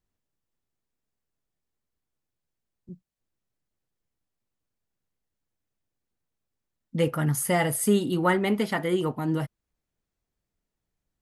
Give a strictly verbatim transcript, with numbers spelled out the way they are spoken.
De conocer, sí, igualmente ya te digo, cuando